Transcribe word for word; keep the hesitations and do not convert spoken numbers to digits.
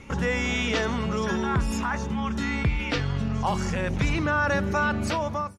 امروز آخه بی معرفت تو